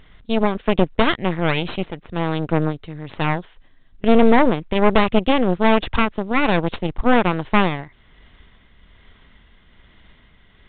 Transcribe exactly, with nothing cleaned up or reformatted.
"You won't forget that in a hurry," she said, smiling grimly to herself. But in a moment they were back again with large pots of water, which they poured on the fire.